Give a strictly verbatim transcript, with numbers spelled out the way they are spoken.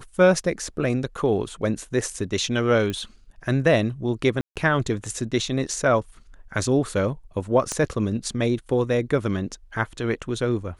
first explain the cause whence this sedition arose, and then will give an account of the sedition itself, as also of what settlements made for their government after it was over.